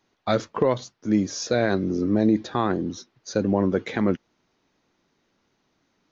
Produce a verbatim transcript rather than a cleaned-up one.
"I've crossed these sands many times," said one of the camel.